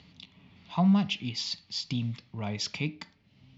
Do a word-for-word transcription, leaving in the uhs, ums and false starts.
How much is Steamed Rice Cake?